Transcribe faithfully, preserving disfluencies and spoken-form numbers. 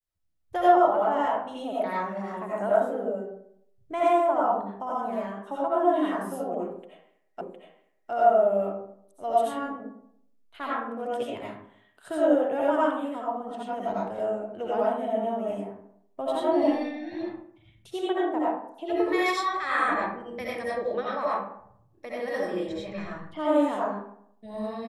จะบอกว่ามีเหตุการณ์นะคะก็คือแม่ตองตอนเนี้ยเขากำลังหาสูตรเอ่อโลชั่นทำธุรกิจเนี่ยคือด้วยความที่เขาเป็นคนชอบเนื้อบัตเตอร์หรือว่าเนื้อเนื้อเวย์อะโลชั่นอืเนื้อมที่มันแบบเข้มข้นที่แม่ชอบทานแบบเป็นกระปุกมากกว่าเป็นเนื้อเหลืองใช่ไหมคะใช่ค่ะ อืม